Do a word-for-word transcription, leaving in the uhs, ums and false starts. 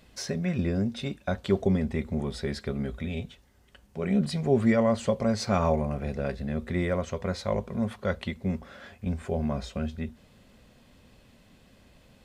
semelhante a que eu comentei com vocês, que é do meu cliente. Porém, eu desenvolvi ela só para essa aula, na verdade, né? Eu criei ela só para essa aula para não ficar aqui com informações de